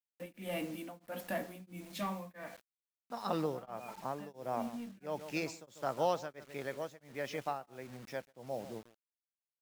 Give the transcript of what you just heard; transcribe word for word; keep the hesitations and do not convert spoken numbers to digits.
i clienti, non per te, quindi diciamo che... No, allora, allora, io ho chiesto sta cosa perché le cose mi piace farle in un certo modo.